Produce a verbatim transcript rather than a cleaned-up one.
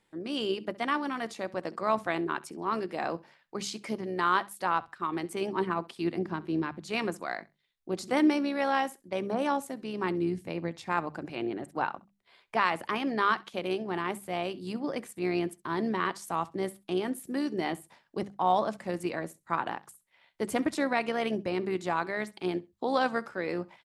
for me. But then I went on a trip with a girlfriend not too long ago where she could not stop commenting on how cute and comfy my pajamas were, which then made me realize they may also be my new favorite travel companion as well. Guys, I am not kidding when I say you will experience unmatched softness and smoothness with all of Cozy Earth's products. The temperature-regulating bamboo joggers and pullover crew